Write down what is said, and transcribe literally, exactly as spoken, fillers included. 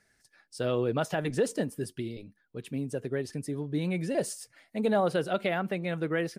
So it must have existence, this being, which means that the greatest conceivable being exists. And Ganello says, okay, I'm thinking of the greatest